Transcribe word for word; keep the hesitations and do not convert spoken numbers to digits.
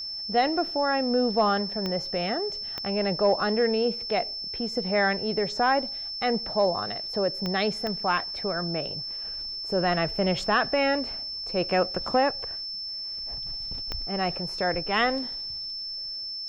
Then before I move on from this band, I'm going to go underneath, get a piece of hair on either side, and pull on it so it's nice and flat to our mane. So then I finish that band, take out the clip, and I can start again,